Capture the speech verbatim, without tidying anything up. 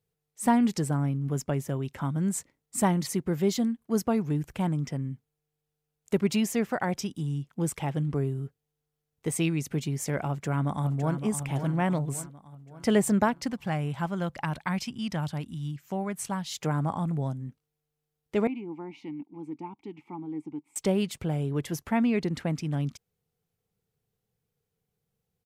Sound design was by Zoe Commons. Sound supervision was by Ruth Kennington. The producer for R T E was Kevin Brew. The series producer of Drama on One Drama is on Kevin one, Reynolds. On one, on one. To listen back to the play, have a look at rte.ie forward slash drama on one. The radio version was adapted from Elizabeth's stage play, which was premiered in twenty nineteen.